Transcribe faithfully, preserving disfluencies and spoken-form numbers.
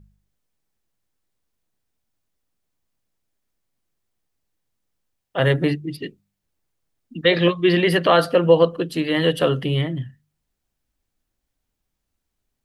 अरे बिजली से देख लो, बिजली से तो आजकल बहुत कुछ चीजें हैं जो चलती हैं।